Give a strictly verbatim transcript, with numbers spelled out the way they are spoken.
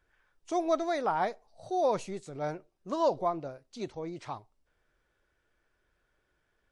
中国的未来或许只能乐观地寄托一场